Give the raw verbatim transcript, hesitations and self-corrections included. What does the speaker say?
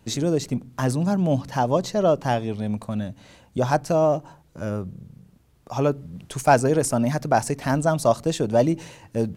رو داشتیم. از اون ور محتوا چرا تغییر نمیکنه؟ یا حتی حالا تو فضای رسانه‌ای حتی بحثای طنز هم ساخته شد، ولی